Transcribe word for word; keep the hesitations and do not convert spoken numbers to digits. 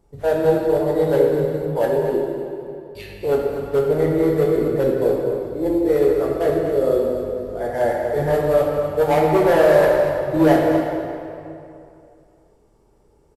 If I know so many licenses quality, so definitely they will help also. Even they sometimes uh, I have, they have uh, they wanted a D I.